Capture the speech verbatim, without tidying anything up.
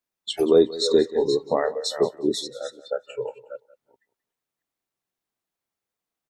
to relate to stakeholder requirements for pollution architectural.